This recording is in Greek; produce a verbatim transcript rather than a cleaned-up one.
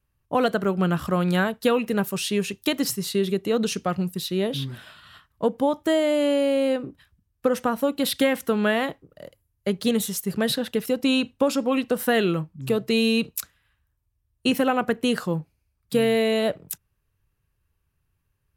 όλα τα προηγούμενα χρόνια και όλη την αφοσίωση και τις θυσίες, γιατί όντως υπάρχουν θυσίες. Mm. Οπότε προσπαθώ και σκέφτομαι εκείνες τις στιγμές, είχα σκεφτεί ότι πόσο πολύ το θέλω mm. και ότι ήθελα να πετύχω. Mm. Και